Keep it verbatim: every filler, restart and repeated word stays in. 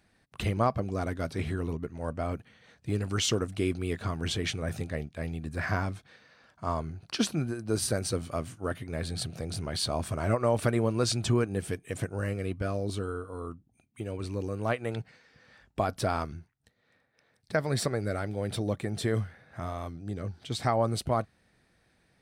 came up. I'm glad I got to hear a little bit more about. The universe sort of gave me a conversation that I think I, I needed to have, um, just in the, the sense of, of recognizing some things in myself. And I don't know if anyone listened to it and if it if it rang any bells or, or you know, was a little enlightening, but um, definitely something that I'm going to look into, um, you know, just how on the spot.